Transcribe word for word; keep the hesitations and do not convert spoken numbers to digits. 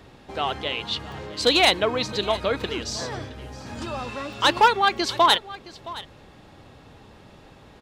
guard gauge. So yeah, no reason to not go for this. I quite like this fight.